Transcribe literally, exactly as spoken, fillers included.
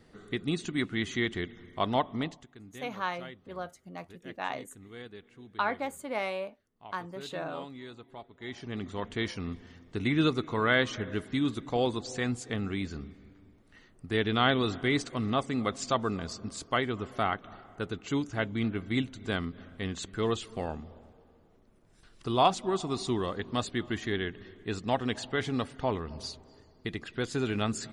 it needs to be appreciated, are not meant to condemn. Say hi. We love to connect with you guys. Our guest today on the show. After long years of propagation and exhortation, the leaders of the Quraysh had refused the calls of sense and reason. Their denial was based on nothing but stubbornness, in spite of the fact that the truth had been revealed to them in its purest form. The last verse of the surah, it must be appreciated, is not an expression of tolerance. It expresses a renunciation